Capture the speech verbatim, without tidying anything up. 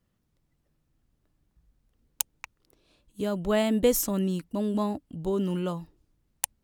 Yɔ́buɔ́yɛ ḿbɛ́sɔ́ni kpɔ́kpɔ́ bɔ́ nulɔ́.